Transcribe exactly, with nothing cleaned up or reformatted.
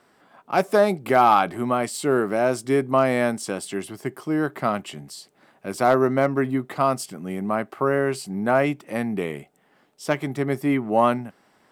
I thank God, whom I serve, as did my ancestors, with a clear conscience, as I remember you constantly in my prayers night and day. Second Timothy one,